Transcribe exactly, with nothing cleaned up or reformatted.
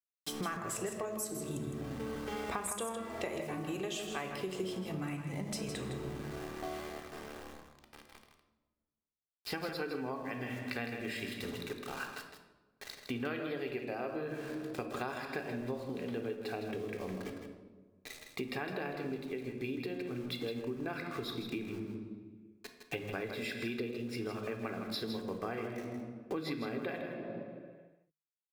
Markus Lippert zu Wien, Pastor der evangelisch-freikirchlichen Gemeinde in Teto. Ich habe uns heute Morgen eine kleine Geschichte mitgebracht. Die neunjährige Bärbel verbrachte ein Wochenende bei Tante und Oma. Die Tante hatte mit ihr gebetet und ihr einen Gute-Nacht-Kuss gegeben. Ein Weilchen später ging sie noch einmal am Zimmer vorbei und sie meinte,